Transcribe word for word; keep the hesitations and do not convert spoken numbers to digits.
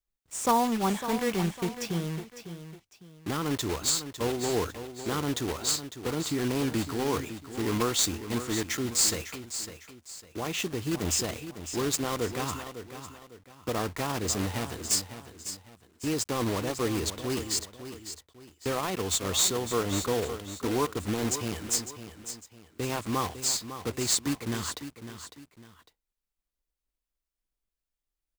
Psalm one hundred fifteen. Not unto us, O Lord, not unto us, but unto your name be glory, for your mercy and for your truth's sake. Why should the heathen say, where is now their God? But our God is in the heavens. He has done whatever he is pleased. Their idols are silver and gold, the work of men's hands. They have mouths, but they speak not.